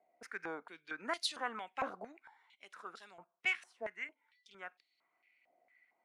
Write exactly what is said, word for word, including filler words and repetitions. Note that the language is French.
que de, que de naturellement, par goût, être vraiment persuadé qu'il n'y a